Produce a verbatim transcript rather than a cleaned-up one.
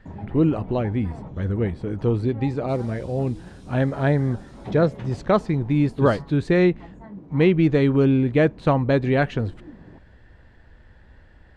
It will apply these, by the way. So those these are my own. I'm I'm just discussing these to, right. to say maybe they will get some bad reactions.